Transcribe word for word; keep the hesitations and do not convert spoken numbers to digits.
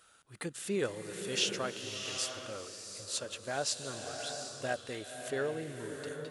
We could feel the fish striking against the boat in such vast numbers that they fairly moved it.